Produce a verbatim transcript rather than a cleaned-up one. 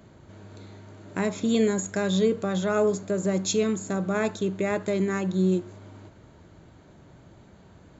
афина скажи пожалуйста зачем собаке пятой ноги